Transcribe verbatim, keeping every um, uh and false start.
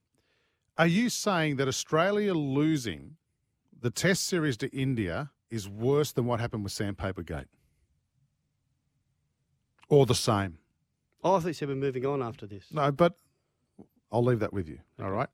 Are you saying that Australia losing the Test series to India is worse than what happened with Sandpapergate? Or the same? Oh, I thought you said we're moving on after this. No, but I'll leave that with you, all right?